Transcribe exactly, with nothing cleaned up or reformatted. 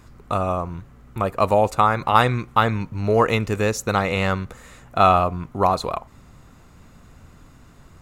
um, like of all time, I'm I'm more into this than I am um, Roswell.